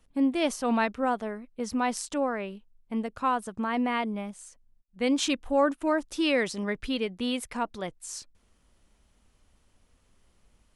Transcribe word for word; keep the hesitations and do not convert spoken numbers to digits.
And this, O my brother, is my story, and the cause of my madness." Then she poured forth tears and repeated these couplets.